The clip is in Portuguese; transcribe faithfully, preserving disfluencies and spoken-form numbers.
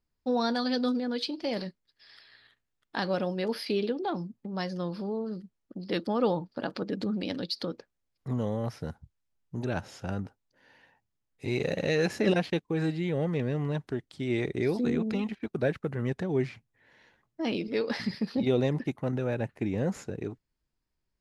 Um ano ela já dormia a noite inteira. Agora, o meu filho, não. O mais novo demorou para poder dormir a noite toda. Nossa, engraçado. E é, sei lá, acho que é coisa de homem mesmo, né? Porque eu, eu tenho Sim. dificuldade pra dormir até hoje. Aí, viu? E eu lembro que quando eu era criança, eu